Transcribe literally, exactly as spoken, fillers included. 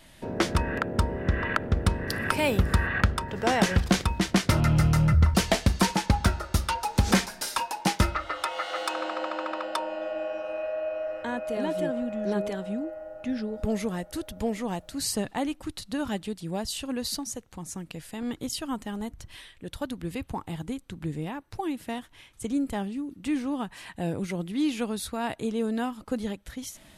Okej, då börjar vi. L'interview, l'interview du jour. Bonjour à toutes, bonjour à tous, à l'écoute de Radio Diois sur le cent sept virgule cinq F M et sur internet le w w w point r d w a point f r. C'est l'interview du jour. Euh, aujourd'hui, je reçois Éléonore, co-directrice